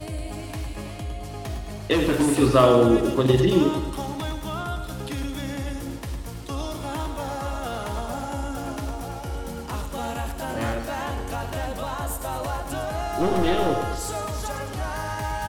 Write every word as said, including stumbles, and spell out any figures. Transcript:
Eu já tenho que usar o, o conezinho. O meu